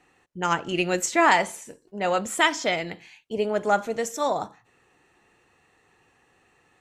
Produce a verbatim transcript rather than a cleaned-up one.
not eating with stress, no obsession, eating with love for the soul.